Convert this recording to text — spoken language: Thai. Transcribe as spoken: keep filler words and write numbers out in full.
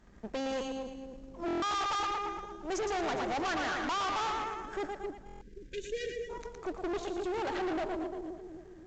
ปีไม่ใช่เลยหมายถึงว่ามันอ่ะบ้าป่ะคือไอ้เชี่ยคือคุณไม่คิดว่าเหรอถ้ามันแบบ